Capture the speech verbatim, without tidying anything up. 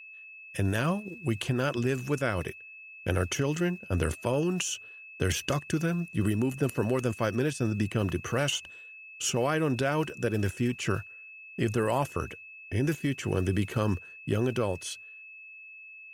And now we cannot live without it. And our children and their phones, they're stuck to them. You remove them for more than five minutes and they become depressed. So I don't doubt that in the future, if they're offered, in the future when they become young adults,